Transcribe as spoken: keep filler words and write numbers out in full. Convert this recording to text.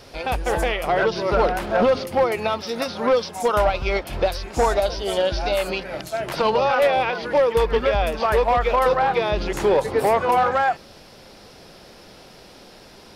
Right, all right, real support, real support, and I'm saying this is real supporter right here that support us, you understand me? So, well, uh, yeah, I support local guys. Like local, hardcore local guys are cool. Hardcore rap.